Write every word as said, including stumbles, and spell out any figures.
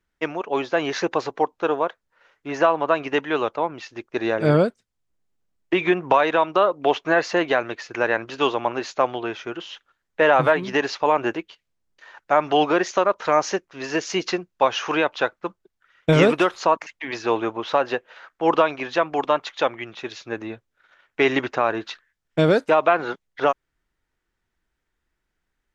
memur. O yüzden yeşil pasaportları var. Vize almadan gidebiliyorlar, tamam mı, istedikleri yerlere. Evet. Bir gün bayramda Bosna Hersek'e gelmek istediler. Yani biz de o zamanlar İstanbul'da yaşıyoruz. Hı Beraber hı. gideriz falan dedik. Ben Bulgaristan'a transit vizesi için başvuru yapacaktım. Evet. yirmi dört saatlik bir vize oluyor bu. Sadece buradan gireceğim, buradan çıkacağım gün içerisinde diye. Belli bir tarih için. Evet. Ya ben